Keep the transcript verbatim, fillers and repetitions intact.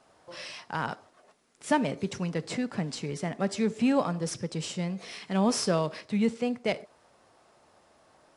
uh, summit between the two countries. And what's your view on this petition? And also, do you think that